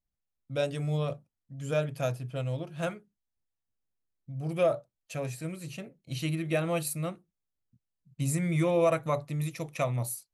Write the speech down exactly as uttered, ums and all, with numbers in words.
Bence Muğla güzel bir tatil planı olur. Hem burada çalıştığımız için işe gidip gelme açısından bizim yol olarak vaktimizi çok çalmaz.